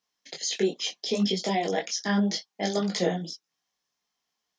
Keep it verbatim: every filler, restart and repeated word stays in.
of speech changes dialects and, in long terms,